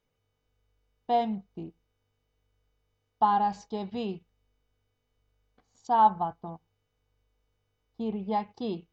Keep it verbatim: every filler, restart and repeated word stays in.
Πέμπτη, Παρασκευή, Σάββατο, Κυριακή.